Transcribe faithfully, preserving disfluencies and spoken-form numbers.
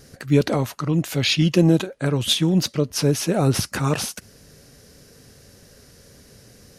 wird aufgrund verschiedener Erosionsprozesse als Karst